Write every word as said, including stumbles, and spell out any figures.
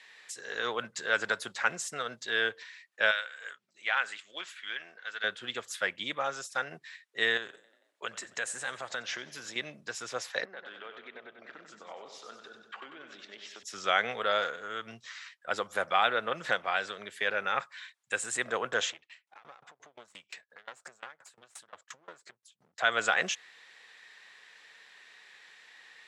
äh, und also dazu tanzen und äh, äh, ja, sich wohlfühlen, also natürlich auf zwei G Basis dann. Äh, und das ist einfach dann schön zu sehen, dass das was verändert. Die Leute gehen dann mit einem Grinsen raus und, und prügeln sich nicht sozusagen oder ähm, also ob verbal oder nonverbal so ungefähr danach. Das ist eben der Unterschied. Aber apropos Musik, du hast gesagt, du bist auf Tour, es gibt teilweise Einstellungen.